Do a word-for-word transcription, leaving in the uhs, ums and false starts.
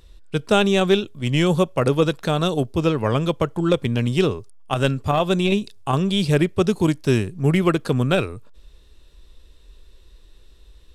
பிரித்தானியாவில் விநியோகப்படுவதற்கான ஒப்புதல் வழங்கப்பட்டுள்ள பின்னணியில் அதன் பாவனையை அங்கீகரிப்பது குறித்து முடிவெடுக்க முன்னர்